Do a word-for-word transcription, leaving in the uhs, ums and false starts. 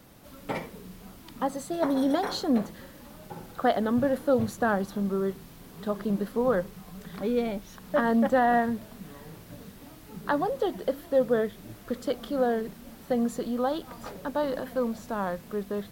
As I say, I mean, you mentioned quite a number of film stars when we were talking before. Yes. And um, I wondered if there were particular things that you liked about a film star. Were there